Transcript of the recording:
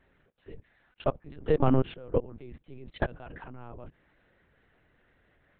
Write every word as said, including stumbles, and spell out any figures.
সব কিছুতে মানুষ রোবোটিক্স, চিকিৎসা, কারখানা, আবার